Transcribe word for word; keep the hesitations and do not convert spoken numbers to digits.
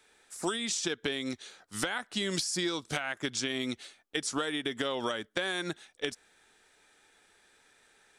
free shipping, vacuum sealed packaging. It's ready to go right then. It's